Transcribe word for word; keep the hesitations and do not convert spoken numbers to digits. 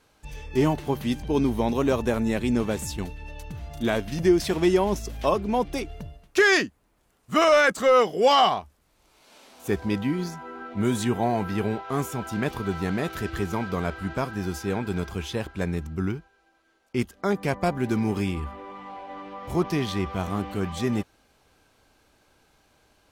et en profitent pour nous vendre leur dernière innovation. La vidéosurveillance augmentée. Qui veut être roi? Cette méduse, mesurant environ un centimètre de diamètre et présente dans la plupart des océans de notre chère planète bleue, est incapable de mourir, protégée par un code génétique.